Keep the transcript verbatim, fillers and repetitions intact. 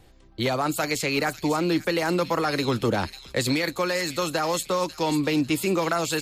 Y avanza que seguirá actuando y peleando por la agricultura. Es miércoles dos de agosto con veinticinco grados